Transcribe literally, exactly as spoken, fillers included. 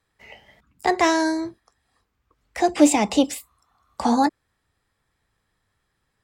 当当，科普小 tips， 口红